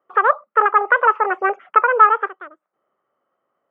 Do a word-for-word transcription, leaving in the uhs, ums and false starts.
saber per la qualitat de les formacions que poden veure's afectades.